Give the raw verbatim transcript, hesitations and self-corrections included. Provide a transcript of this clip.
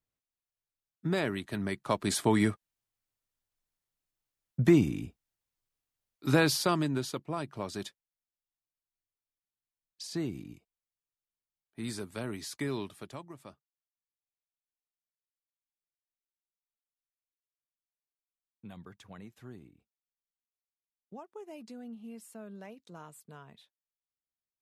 Mary can make copies for you. B. There's some in the supply closet. C. He's a very skilled photographer. Number twenty-three. What were they doing here so late last night?